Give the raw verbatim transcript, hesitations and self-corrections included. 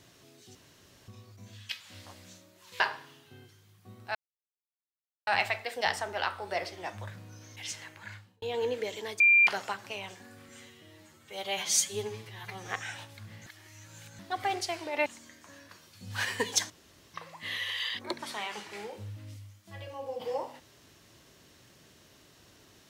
uh, efektif nggak sambil aku beresin dapur. Beresin dapur. Yang ini biarin aja bapaknya yang beresin karena ngapain saya yang beres? Apa sayangku? Ada mau bobo?